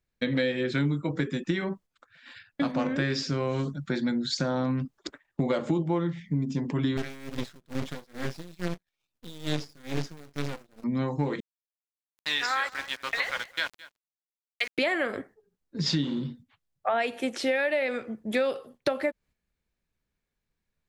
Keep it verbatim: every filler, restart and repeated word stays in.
me- soy muy competitivo. Aparte Ujú. de eso, pues me gusta mm, jugar fútbol. En mi tiempo libre disfruto mucho de hacer ejercicio y estoy desarrollando un nuevo hobby. Estoy Ay, aprendiendo a ¿cuál tocar es? el piano. El piano. Sí, Ay, qué chévere. Yo toqué